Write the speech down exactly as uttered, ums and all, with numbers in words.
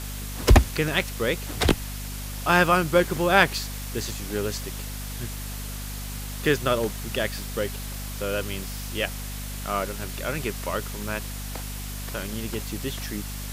Can the axe break? I have an unbreakable axe. This is realistic. Because not all axes break. So that means, yeah. Oh, I don't have. I don't get bark from that. So I need to get to this tree.